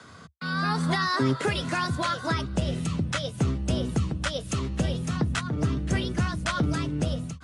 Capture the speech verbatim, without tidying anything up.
Girls die, pretty girls walk like this, this, this, this. Pretty girls walk, pretty girls walk like this.